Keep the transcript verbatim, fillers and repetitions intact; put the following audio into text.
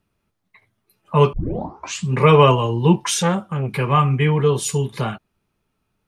El cos revela el luxe en què van viure els sultans.